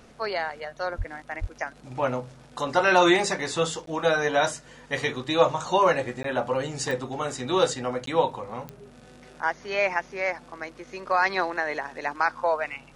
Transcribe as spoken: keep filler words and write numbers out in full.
y a, y a todos los que nos están escuchando. Bueno, contarle a la audiencia que sos una de las ejecutivas más jóvenes que tiene la provincia de Tucumán, sin duda, si no me equivoco, ¿no? Así es, así es, con veinticinco años, una de las de las más jóvenes